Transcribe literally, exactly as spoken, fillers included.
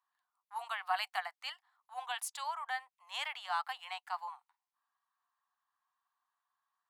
உங்கள் வலைத்தளத்தில் உங்கள் ஸ்டோருடன் நேரடியாக இணைக்கவும்.